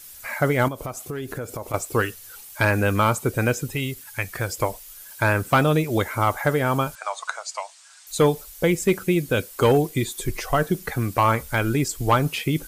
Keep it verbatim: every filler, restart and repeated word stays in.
having armor plus three, curse stall plus three, and then master tenacity and curse stall. And finally, we have heavy armor and also curse stall. So basically, the goal is to try to combine at least one chip